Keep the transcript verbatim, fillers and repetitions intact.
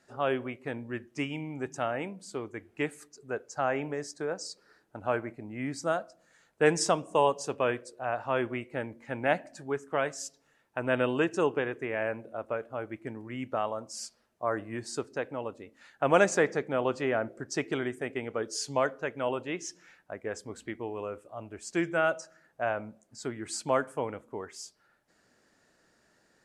how we can redeem the time, so the gift that time is to us and how we can use that. Then some thoughts about uh, how we can connect with Christ, and then a little bit at the end about how we can rebalance our use of technology. And when I say technology, I'm particularly thinking about smart technologies. I guess most people will have understood that. Um, so your smartphone, of course.